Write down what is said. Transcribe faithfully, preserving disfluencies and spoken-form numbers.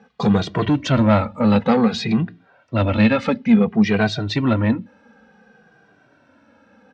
Com es pot observar en la taula cinc, la barrera efectiva pujarà sensiblement